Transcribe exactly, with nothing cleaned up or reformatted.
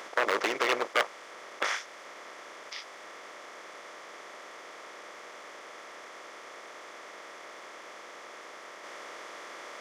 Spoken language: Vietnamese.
có nổi tiếng tới cái mức đó.